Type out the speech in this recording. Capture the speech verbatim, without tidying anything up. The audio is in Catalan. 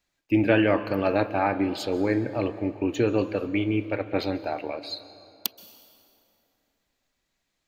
Tindrà lloc en la data hàbil següent a la conclusió del termini per a presentar-les.